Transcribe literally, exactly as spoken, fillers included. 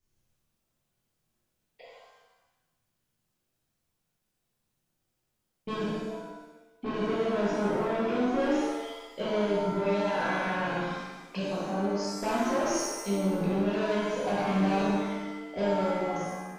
Y, y bueno, Samuel, entonces eh, voy a que pasamos pasos. Eh, primero es agendar eh, las